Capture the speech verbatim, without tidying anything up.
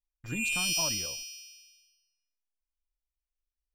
Dreamstime Audio.